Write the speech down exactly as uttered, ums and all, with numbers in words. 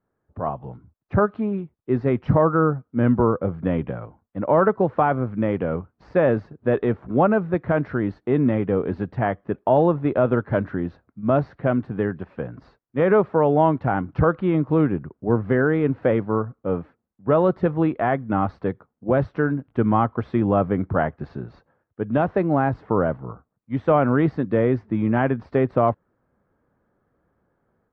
problem. Turkey is a charter member of NATO. And Article five of NATO says that if one of the countries in NATO is attacked, that all of the other countries must come to their defense. NATO, for a long time, Turkey included, were very in favor of relatively agnostic, Western, democracy-loving practices. But nothing lasts forever. You saw in recent days the United States offer